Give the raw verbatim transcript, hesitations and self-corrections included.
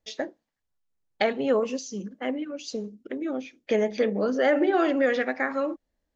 É miojo, sim. É miojo, sim. É miojo. Porque ele é cremoso. É miojo, miojo é macarrão.